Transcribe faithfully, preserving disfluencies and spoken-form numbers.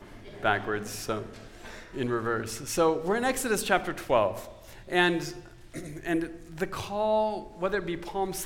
backwards, so in reverse. So we're in Exodus chapter twelve, and and the call, whether it be Palm